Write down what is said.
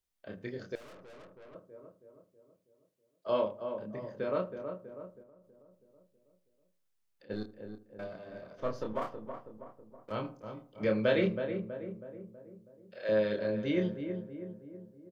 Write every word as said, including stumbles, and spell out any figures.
اديك اختيارات. اه اديك اختيارات. ال... آه، فرس البحر. تمام. جمبري. آه، القنديل.